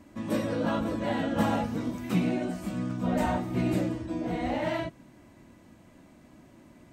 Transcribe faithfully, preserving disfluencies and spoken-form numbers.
With the love of their life, who feels what I feel.